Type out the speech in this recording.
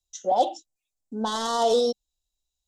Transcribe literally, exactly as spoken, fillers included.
Shrek, mas